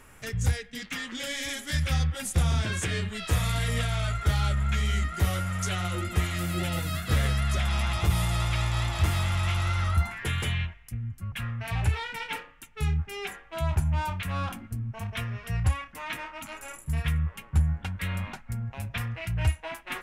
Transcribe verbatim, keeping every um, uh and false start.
Executive live it up in style. Say we tired, got the gutter, we want better.